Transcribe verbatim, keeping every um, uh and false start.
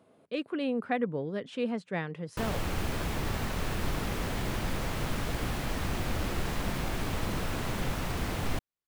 Equally incredible that she has drowned herself.